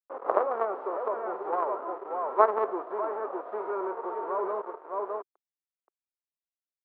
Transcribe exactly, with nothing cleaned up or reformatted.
Olha a reação só pontual. Vai reduzir, vai reduzir o elemento pontual, não, pontual, não.